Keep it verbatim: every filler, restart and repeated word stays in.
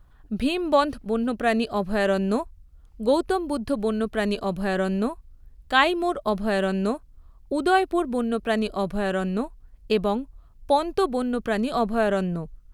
ভীমবন্ধ বন্যপ্রাণী অভয়ারণ্য, গৌতম বুদ্ধ বন্যপ্রাণী অভয়ারণ্য, কাইমুর অভয়ারণ্য, উদয়পুর বন্যপ্রাণী অভয়ারণ্য এবং পন্ত বন্যপ্রাণী অভয়ারণ্য।